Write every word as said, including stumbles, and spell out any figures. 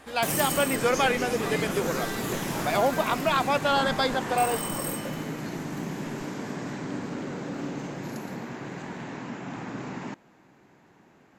লাগছে আমরা নিজের বাড়ির মাঝে নিজে কেন্দ্র করলাম এখন আমরা আফা তারারে পাইসাব তারারে